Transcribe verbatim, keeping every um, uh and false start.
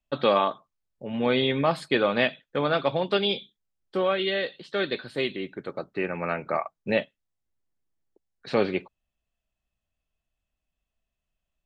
あとは思いますけどね。でもなんか本当に、とはいえ、一人で稼いでいくとかっていうのもなんかね、正直